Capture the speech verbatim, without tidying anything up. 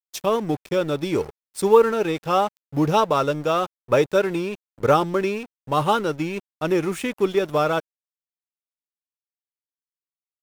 છ મુખ્ય નદીઓ સુવર્ણરેખા, બુઢાબાલંગા, બૈતરણી, બ્રાહ્મણી, મહાનદી અને ઋષિકુલ્ય દ્વારા